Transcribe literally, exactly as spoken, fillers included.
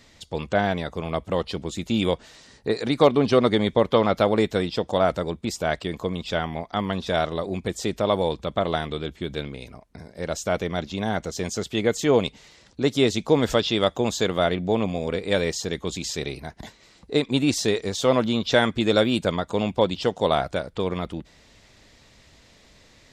spontanea, con un approccio positivo. Eh, ricordo un giorno che mi portò una tavoletta di cioccolata col pistacchio e incominciammo a mangiarla un pezzetto alla volta parlando del più e del meno. Eh, era stata emarginata senza spiegazioni. Le chiesi come faceva a conservare il buon umore e ad essere così serena. E mi disse, eh, sono gli inciampi della vita, ma con un po' di cioccolata torna tutto.